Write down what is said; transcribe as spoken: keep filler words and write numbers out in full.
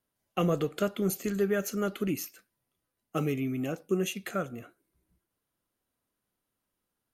Am adoptat un stil de viață naturist, am eliminat până și carnea.